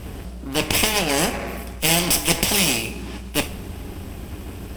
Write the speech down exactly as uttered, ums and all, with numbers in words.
the power and the plea.